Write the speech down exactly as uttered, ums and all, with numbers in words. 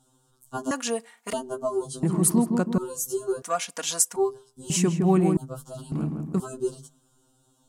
а также ряд дополнительных услуг, которые сделают ваше торжество еще более неповторимым. Выберите